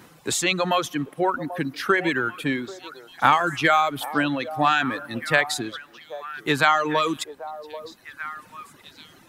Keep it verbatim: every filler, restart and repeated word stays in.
The single most important contributor to our jobs-friendly climate in Texas is our low